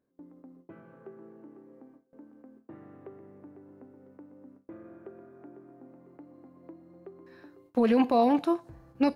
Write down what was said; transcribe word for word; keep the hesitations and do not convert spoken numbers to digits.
Pule um ponto, no